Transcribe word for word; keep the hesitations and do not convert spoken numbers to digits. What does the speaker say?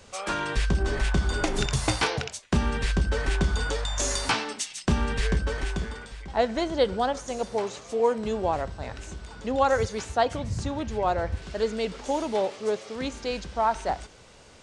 I visited one of Singapore's four NEWater plants. NEWater is recycled sewage water that is made potable through a three-stage process.